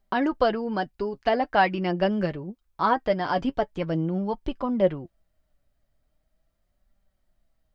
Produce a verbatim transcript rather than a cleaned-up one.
ಅಳುಪರು ಮತ್ತು ತಲಕಾಡಿನ ಗಂಗರು ಆತನ ಅಧಿಪತ್ಯವನ್ನು ಒಪ್ಪಿಕೊಂಡರು.